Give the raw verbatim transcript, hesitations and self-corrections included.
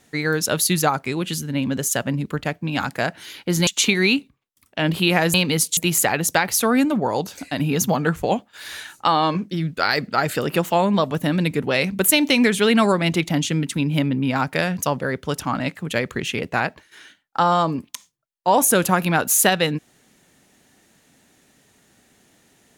warriors of Suzaku, which is the name of the seven who protect Miyaka. His name is Chiri, and he has his name is the saddest backstory in the world, and he is wonderful. Um, you, I, I feel like you'll fall in love with him in a good way. But same thing, there's really no romantic tension between him and Miyaka. It's all very platonic, which I appreciate that. Um, also talking about seven.